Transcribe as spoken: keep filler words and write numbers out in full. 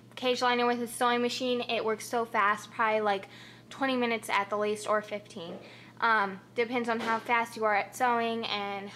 cage liner with a sewing machine, it works so fast, probably like twenty minutes at the least, or fifteen. Um, depends on how fast you are at sewing and